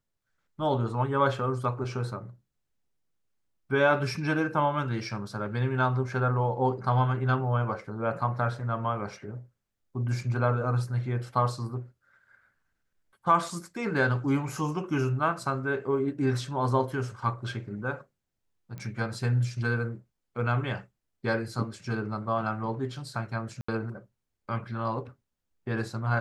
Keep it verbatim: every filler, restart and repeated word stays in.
Ne oluyor o zaman? Yavaş yavaş uzaklaşıyor senden. Veya düşünceleri tamamen değişiyor mesela. Benim inandığım şeylerle o, o tamamen inanmamaya başlıyor. Veya tam tersi inanmaya başlıyor. Bu düşünceler arasındaki tutarsızlık. Tutarsızlık değil de yani uyumsuzluk yüzünden sen de o il- iletişimi azaltıyorsun haklı şekilde. Çünkü hani senin düşüncelerin önemli ya. Diğer insanın düşüncelerinden daha önemli olduğu için sen kendi düşüncelerini ön plana alıp diğer insanı